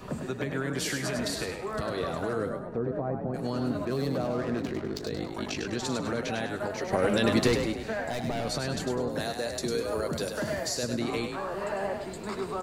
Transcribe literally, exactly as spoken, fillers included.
the bigger industries in the state. Oh yeah, we're a thirty-five point one billion dollars industry for the state each year, just in the production agriculture part. And then if you take the ag bioscience world and add that to it, we're up to seventy-eight